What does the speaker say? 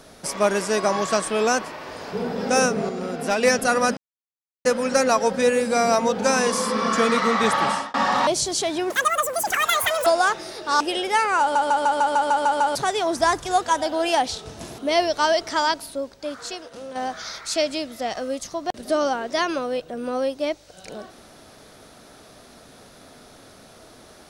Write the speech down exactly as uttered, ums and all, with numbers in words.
ასპარეზზე გამოსასვლელად და ძალიან წარმატებული და ნაყოფიერი გამოდგა ეს ჩვენი გუნდისთვის. ეს შეჯიბლა გილი და ცხადი ოცდაათ კილო კატეგორიაში. მე ვიყავი ქალაქ ზუგდიდში შეჯიბზე ვიჩხუბე ბრძოლა და მოვიგებ